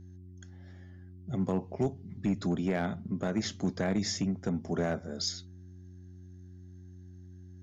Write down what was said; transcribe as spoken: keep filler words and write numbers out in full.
Amb el club vitorià va disputar-hi cinc temporades.